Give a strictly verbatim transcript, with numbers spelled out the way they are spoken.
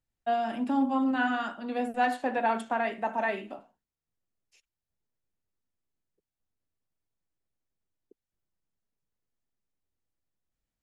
Ah, então vamos na Universidade Federal de Paraí- da Paraíba.